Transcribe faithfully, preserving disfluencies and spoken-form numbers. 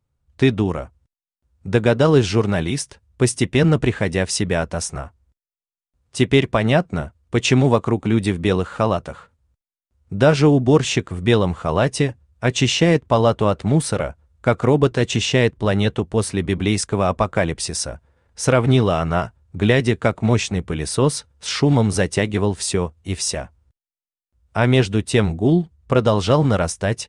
Ты дура. Догадалась журналист, постепенно приходя в себя ото сна. Теперь понятно, почему вокруг люди в белых халатах. Даже уборщик в белом халате очищает палату от мусора, как робот очищает планету после библейского апокалипсиса, сравнила она, глядя, как мощный пылесос с шумом затягивал все и вся. А между тем гул продолжал нарастать,